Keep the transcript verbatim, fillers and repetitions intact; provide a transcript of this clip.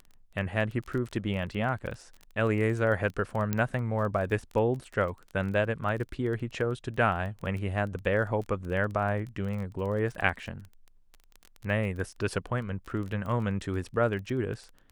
and had he proved to be Antiochus, Eleazar had performed nothing more by this bold stroke than that it might appear he chose to die when he had the bare hope of thereby doing a glorious action. Nay, this disappointment proved an omen to his brother Judas,